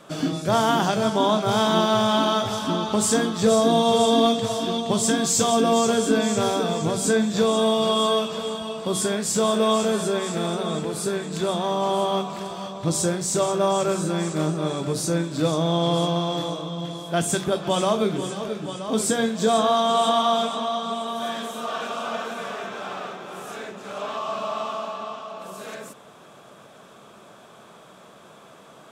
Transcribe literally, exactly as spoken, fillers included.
قهرمانم حسین جان، حسین سالار زینب، حسین جان، حسین سالار زینب، حسین جان، حسین سالار زینب، حسین جان. دستت بیاد بالا بگو حسین جان.